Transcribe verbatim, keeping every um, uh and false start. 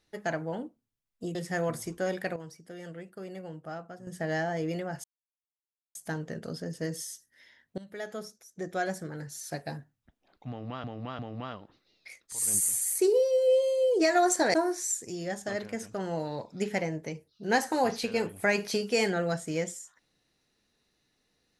de carbón y el saborcito del carboncito bien rico, viene con papas, ensalada y viene bastante. Entonces es un plato s- de todas las semanas acá. Como ahumado, ahumado, ahumado por dentro. Sí, ya lo vas a ver. Y vas a Ok, ver que es ok. como diferente. No es como Ah, chicken, chévere. fried chicken o algo así, es